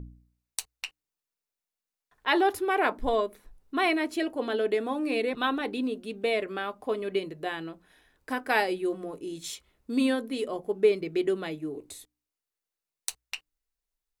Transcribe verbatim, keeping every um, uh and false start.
Alot mar apoth, ma en achiel kuom alode mong'ere ma madini gi ber ma konyo dend dhano, kaka yomo ich, miyo dhi oko bende bedo mayot.